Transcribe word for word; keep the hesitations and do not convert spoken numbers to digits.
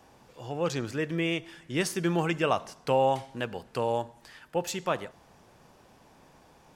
hovořím s lidmi, jestli by mohli dělat to nebo to, po případě